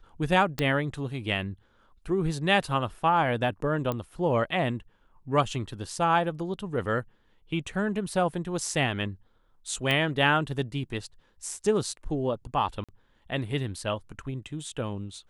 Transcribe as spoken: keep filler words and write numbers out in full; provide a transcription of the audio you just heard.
without daring to look again, threw his net on a fire that burned on the floor, and, rushing to the side of the little river, he turned himself into a salmon, swam down to the deepest, stillest pool at the bottom, and hid himself between two stones.